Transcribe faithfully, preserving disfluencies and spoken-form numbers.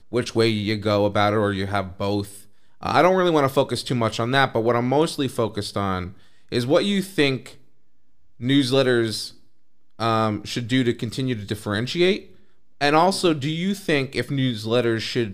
which way you go about it, or you have both. Uh, I don't really want to focus too much on that, but what I'm mostly focused on is what you think newsletters um, should do to continue to differentiate. And also, do you think if newsletters should